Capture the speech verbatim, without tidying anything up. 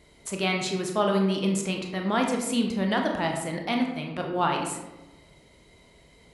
Again, she was following the instinct that might have seemed to another person anything but wise.